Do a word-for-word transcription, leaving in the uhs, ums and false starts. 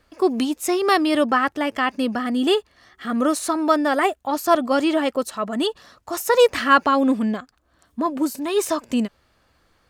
को बिचैमा मेरो बातलाई काट्ने बानीले हाम्रो सम्बन्धलाई असर गरिरहेको छ भनी कसरी थाहा पाउनुहुन्न? म बुझ्नै सक्तिनँ।